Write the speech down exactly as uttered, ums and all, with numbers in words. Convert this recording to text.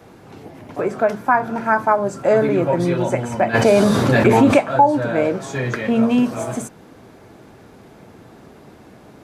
But he's going five and a half hours earlier than he was expecting. If you get hold of him, he needs to